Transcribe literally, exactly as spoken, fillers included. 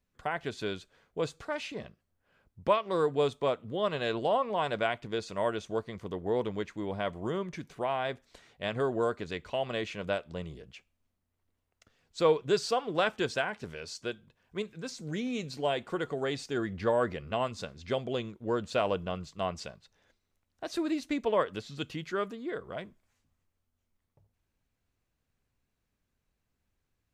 practices was prescient. Butler was but one in a long line of activists and artists working for the world in which we will have room to thrive, and her work is a culmination of that lineage. So there's some leftist activists that, I mean, this reads like critical race theory jargon, nonsense, jumbling word salad non- nonsense. That's who these people are. This is the teacher of the year, right?